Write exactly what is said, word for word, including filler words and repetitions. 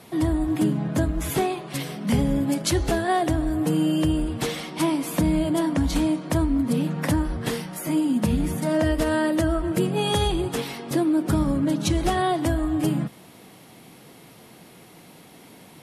लूंगी तुमसे दिल में छुपा लूंगी, ऐसे ना मुझे तुम देखो सीने से लगा लूंगी, तुमको मैं चुरा लूंगी।